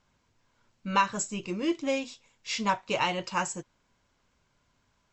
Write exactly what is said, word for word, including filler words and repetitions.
Mach es dir gemütlich, schnapp dir eine Tasse